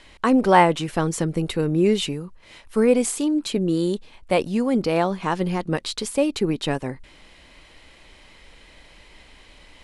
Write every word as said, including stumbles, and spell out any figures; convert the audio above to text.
I'm glad you found something to amuse you, for it has seemed to me that you and Dale haven't had much to say to each other.